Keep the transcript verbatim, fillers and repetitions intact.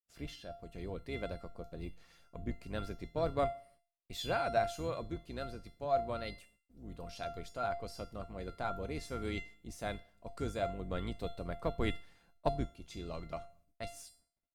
frissebb, hogyha jól tévedek, akkor pedig a Bükki Nemzeti Parkban. És ráadásul a Bükki Nemzeti Parkban egy újdonsággal is találkozhatnak majd a tábor résztvevői, hiszen a közelmúltban nyitotta meg kapuit a Bükki Csillagda. Ez